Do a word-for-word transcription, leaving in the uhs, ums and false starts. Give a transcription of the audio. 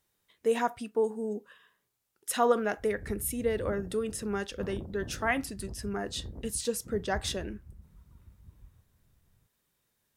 They have people who tell them that they're conceited or doing too much, or they, they're trying to do too much. It's just projection.